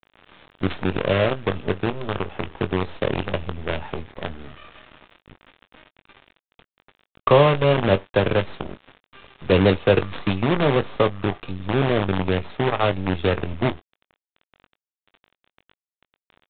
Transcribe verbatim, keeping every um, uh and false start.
باسم الآب والابن والروح القدس إله واحد آمين. قال متى الرسول: بين الفريسيون والصدوقيون من يسوع ليجربوه.